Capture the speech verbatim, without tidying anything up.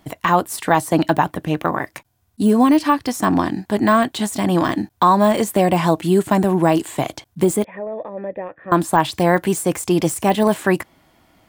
without stressing about the paperwork. You want to talk to someone, but not just anyone. Alma is there to help you find the right fit. Visit hello alma dot com slash therapy sixty to schedule a free